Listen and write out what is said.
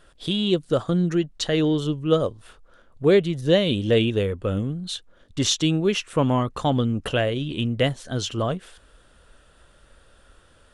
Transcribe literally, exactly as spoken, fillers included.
He of the hundred tales of love, where did they lay their bones, distinguished from our common clay in death as life?